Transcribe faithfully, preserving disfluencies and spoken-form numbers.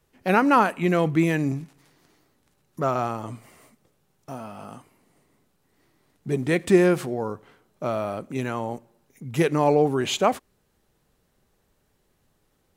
And I'm not, you know, being uh, uh, vindictive or, uh, you know, getting all over his stuff.